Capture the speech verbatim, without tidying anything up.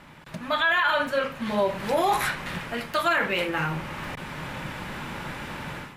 Makara amdol kumobuk, al-tugar belaw.